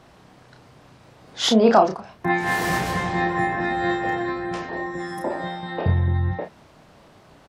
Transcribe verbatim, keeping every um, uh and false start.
是你搞的鬼。